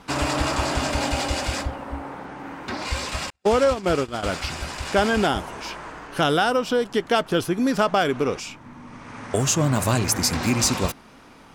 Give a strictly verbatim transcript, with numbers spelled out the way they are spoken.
Ωραίο μέρος να ράξουμε. Κανένα άγχος. Χαλάρωσε και κάποια στιγμή θα πάρει μπρος. Όσο αναβάλεις τη συντήρηση του